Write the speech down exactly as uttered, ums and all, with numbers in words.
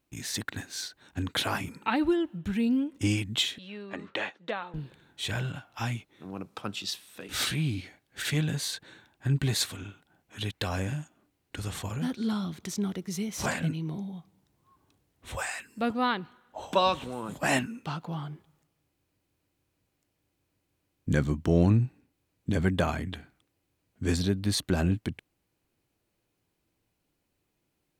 sickness and crime. I will bring age you and death down. Shall I, I want to punch his face. Free, fearless and blissful, retire to the forest? That love does not exist when? anymore. When? Bhagwan. Oh, Bhagwan. When? Bhagwan. Never born, never died. Visited this planet between